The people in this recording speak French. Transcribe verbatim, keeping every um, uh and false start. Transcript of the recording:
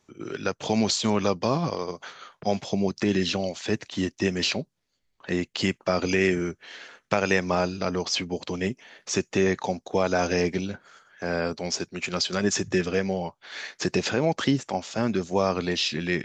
euh, la promotion là-bas, euh, on promotait les gens en fait qui étaient méchants et qui parlaient, euh, parlaient mal à leurs subordonnés. C'était comme quoi la règle euh, dans cette multinationale et c'était vraiment, c'était vraiment triste enfin de voir les, ch- les,